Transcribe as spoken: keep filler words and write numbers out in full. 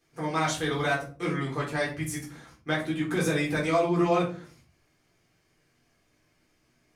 A másfél órát örülünk, hogyha egy picit meg tudjuk közelíteni alulról.